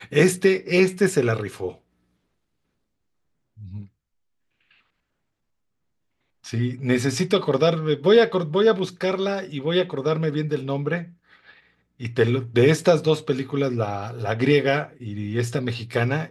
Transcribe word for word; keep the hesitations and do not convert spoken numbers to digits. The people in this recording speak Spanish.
Este, este se la rifó. Ujú. Sí, necesito acordarme, voy a, acor- voy a buscarla y voy a acordarme bien del nombre. Y te lo- de estas dos películas, la, la griega y esta mexicana,